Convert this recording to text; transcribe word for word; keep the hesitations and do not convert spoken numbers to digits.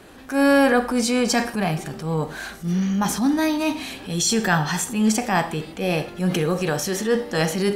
ひゃくろくじゅう弱ぐらいだと、うん、まあそんなにねいっしゅうかんファスティングしたからって言ってよんキロごキロスルスルっと痩せるっ